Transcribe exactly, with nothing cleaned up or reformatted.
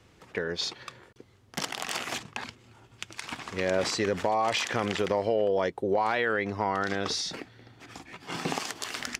Yeah, see, the Bosch comes with a whole like wiring harness.